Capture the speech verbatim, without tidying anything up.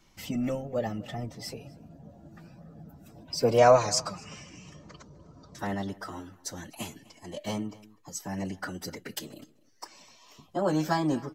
if you know what I'm trying to say. So the hour has come, finally come to an end, and the end has finally come to the beginning. And when you find a